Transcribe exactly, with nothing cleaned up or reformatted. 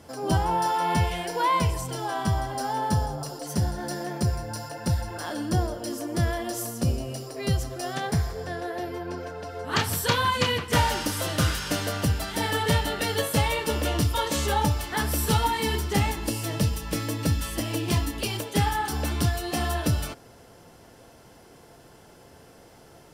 Why waste a lot of time? My love is not a serious crime. I saw you dancing, and I'll never be the same again for sure. I saw you dancing, say I get down, my love.